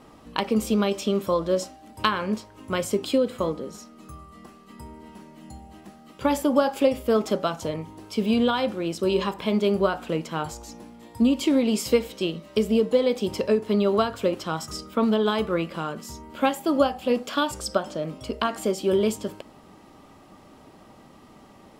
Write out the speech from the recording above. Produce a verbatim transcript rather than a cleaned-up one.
I can see my team folders and my secured folders. Press the Workflow Filter button to view libraries where you have pending workflow tasks. New to Release fifty is the ability to open your workflow tasks from the library cards. Press the Workflow Tasks button to access your list of